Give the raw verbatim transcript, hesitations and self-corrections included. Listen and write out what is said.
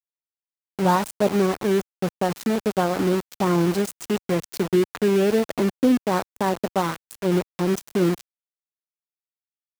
Last but not least, professional development challenges teachers to be creative and think outside the box when it comes to